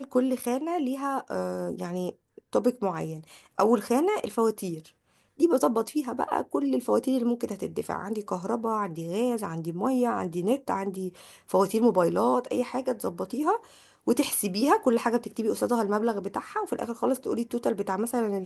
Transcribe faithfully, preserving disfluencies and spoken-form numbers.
كل خانة ليها آه، يعني توبيك معين. أول خانة الفواتير، دي بظبط فيها بقى كل الفواتير اللي ممكن هتدفع، عندي كهرباء، عندي غاز، عندي مية، عندي نت، عندي فواتير موبايلات، أي حاجة تظبطيها وتحسبيها. كل حاجة بتكتبي قصادها المبلغ بتاعها، وفي الآخر خالص تقولي التوتال بتاع مثلا